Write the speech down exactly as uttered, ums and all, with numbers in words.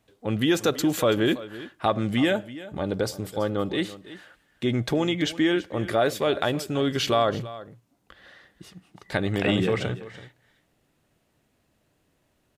Und wie es der Zufall will, haben wir, meine besten Freunde und ich, gegen Toni gespielt und Greifswald eins null geschlagen. Ich, kann ich mir gar nicht vorstellen.